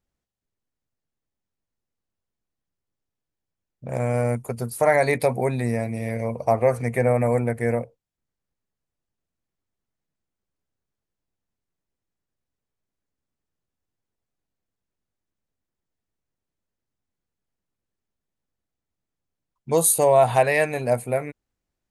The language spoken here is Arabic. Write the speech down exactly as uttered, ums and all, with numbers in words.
آه كنت بتتفرج عليه؟ طب قول لي يعني، عرفني كده وانا اقول لك ايه رأيك. بص، هو حاليا الافلام